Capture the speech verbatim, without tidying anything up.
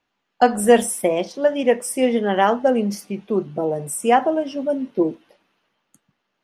Exerceix la direcció general de l'Institut Valencià de la Joventut.